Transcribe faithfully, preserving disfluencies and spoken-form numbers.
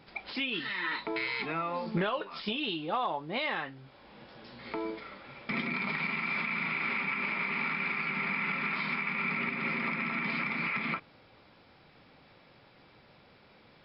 T. No. No T. Oh, man.